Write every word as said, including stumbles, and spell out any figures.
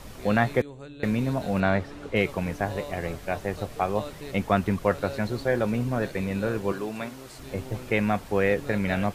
Una vez que el mínimo, una vez eh, comienzas a registrarse esos pagos, en cuanto a importación sucede lo mismo, dependiendo del volumen, este esquema puede terminar no